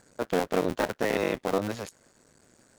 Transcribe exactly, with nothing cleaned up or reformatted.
Quiero preguntarte por dónde se